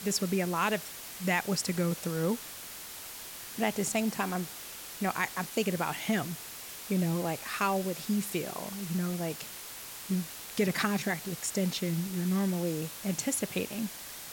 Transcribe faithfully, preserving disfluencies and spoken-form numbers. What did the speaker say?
this would be a lot if that was to go through. But at the same time, I'm, you know, I, I'm thinking about him, you know, like how would he feel? You know, like you get a contract extension, you're normally anticipating